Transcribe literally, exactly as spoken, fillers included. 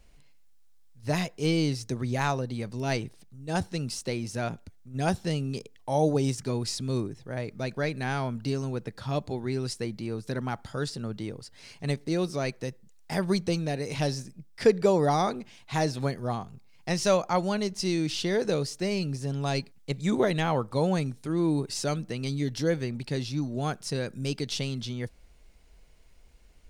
that is the reality of life. Nothing stays up. Nothing always goes smooth, right? Like right now, I'm dealing with a couple real estate deals that are my personal deals. And it feels like that everything that it has could go wrong has went wrong. And so I wanted to share those things. And like, if you right now are going through something and you're driven because you want to make a change in your